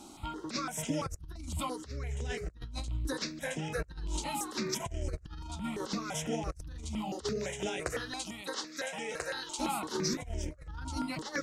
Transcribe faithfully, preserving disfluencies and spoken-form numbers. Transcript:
My squad stays on point like that. It's the joy. My squad stays on point like that. It's the joy. I'm in your